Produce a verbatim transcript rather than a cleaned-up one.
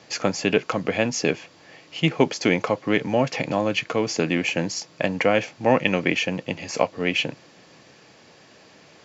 is considered comprehensive, he hopes to incorporate more technological solutions and drive more innovation in his operation.